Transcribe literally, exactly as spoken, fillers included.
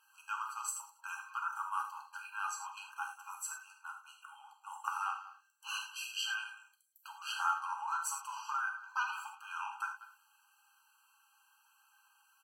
vydavateľstvo Temper má to trinásť hodín aj dvadsaťjeden minút. No a čiže tú žádnu, ak som to dobre pochopil, tak